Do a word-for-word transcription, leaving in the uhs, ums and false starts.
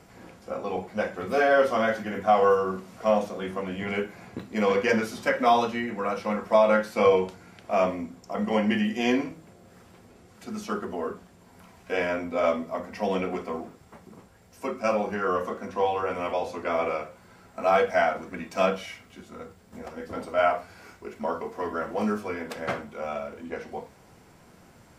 It's that little connector there, so I'm actually getting power constantly from the unit. You know, again, this is technology. We're not showing a product, so um, I'm going MIDI in to the circuit board, and um, I'm controlling it with a foot pedal here, or a foot controller, and then I've also got a, an iPad with MIDI Touch, which is a you know an expensive app, which Marco programmed wonderfully, and, and uh, you guys will